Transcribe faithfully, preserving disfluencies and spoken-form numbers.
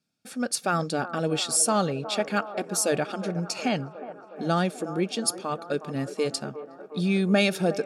From its founder, Aloysius Sali, check out episode one hundred ten, live from Regent's Park Open Air Theatre. You may have heard that